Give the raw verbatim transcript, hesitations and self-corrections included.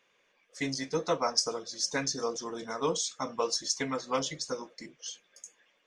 Fins i tot abans de l'existència dels ordinadors amb els sistemes lògics deductius.